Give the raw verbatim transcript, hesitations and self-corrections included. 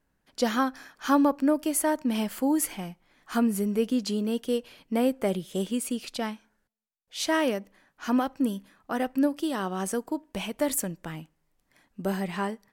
जहाँ हम अपनों के साथ महफूज हैं, हम जिंदगी जीने के नए तरीके ही सीख जाएं। शायद हम अपनी और अपनों की आवाज़ों को बेहतर सुन पाएं। बहरहाल